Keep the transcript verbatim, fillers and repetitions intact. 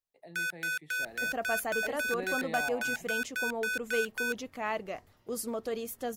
ultrapassar o trator quando bateu de frente com outro veículo de carga. Os motoristas